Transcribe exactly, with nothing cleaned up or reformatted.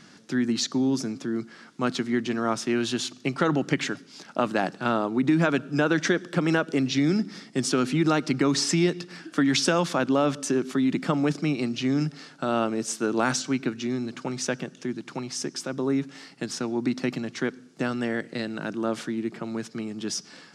through these schools and through much of your generosity. It was just an incredible picture of that. Uh, we do have another trip coming up in June. And so if you'd like to go see it for yourself, I'd love to for you to come with me in June. Um, it's the last week of June, the twenty-second through the twenty-sixth, I believe. And so we'll be taking a trip down there, and I'd love for you to come with me and just